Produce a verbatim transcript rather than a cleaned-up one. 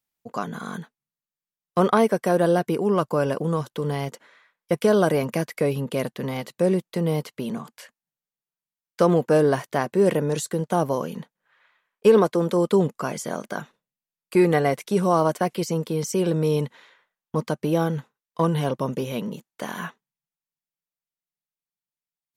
mukanaan. On aika käydä läpi ullakoille unohtuneet ja kellarien kätköihin kertyneet pölyttyneet pinot. Tomu pöllähtää pyörremyrskyn tavoin. Ilma tuntuu tunkkaiselta. Kyyneleet kihoavat väkisinkin silmiin, mutta pian on helpompi hengittää.